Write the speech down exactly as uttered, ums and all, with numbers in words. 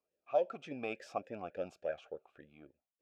How could you make something like Unsplash work for you?